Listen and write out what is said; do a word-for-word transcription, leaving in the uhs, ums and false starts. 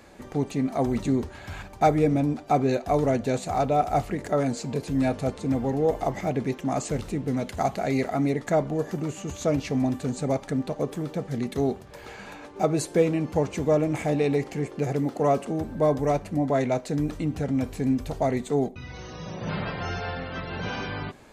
ፑቲን አውጁ አብየመን አብ አውራጃ ሰዓዳ አፍሪካውያን ስደተኛታት ዝነበርዎ ኣብ ሓደ ቤት ማእሰርቲ በመጥቃዕቲ ኣየር ኣሜሪካ ብውሕዱ ስልሳ ወሸሞንተ ሰባት ከም ተቐትሉ ተፈሊጡ ኣብ ስፔንን ፖርቹጋልን ሓይሊ ኤሌክትሪክ ድሕሪ ምቁራጹ ባቡራት ሞባይላትን ኢንተርኔትን ተቋሪጹ